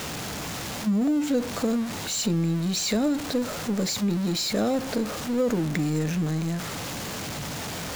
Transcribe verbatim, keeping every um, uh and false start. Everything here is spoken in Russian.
Музыка семидесятых, восьмидесятых, зарубежная.